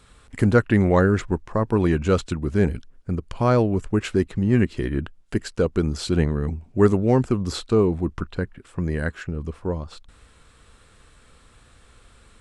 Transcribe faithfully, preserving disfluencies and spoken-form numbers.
The conducting wires were properly adjusted within it, and the pile with which they communicated fixed up in the sitting room, where the warmth of the stove would protect it from the action of the frost.